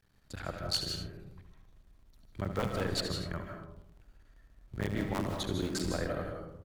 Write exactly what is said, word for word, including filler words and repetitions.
to happen soon. My birthday is coming up. Maybe one or two weeks later,